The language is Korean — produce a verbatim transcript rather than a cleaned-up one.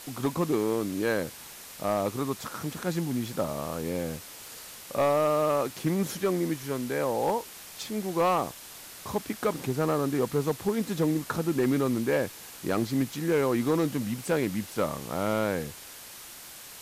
그렇거든. 예. 아, 그래도 참 착하신 분이시다. 예. 아, 김수정 님이 주셨는데요. 친구가 커피값 계산하는데 옆에서 포인트 적립 카드 내밀었는데 양심이 찔려요. 이거는 좀 밉상이에요, 밉상. 아이.